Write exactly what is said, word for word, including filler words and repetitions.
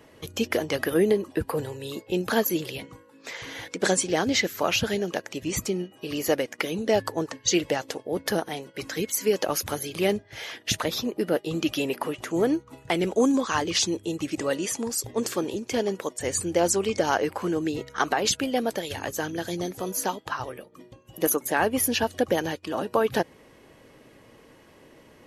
Kritik an der grünen Ökonomie in Brasilien. Die brasilianische Forscherin und Aktivistin Elisabeth Grinberg und Gilberto Otto, ein Betriebswirt aus Brasilien, sprechen über indigene Kulturen, einem unmoralischen Individualismus und von internen Prozessen der Solidarökonomie am Beispiel der Materialsammlerinnen von Sao Paulo. Der Sozialwissenschaftler Bernhard Leubold hat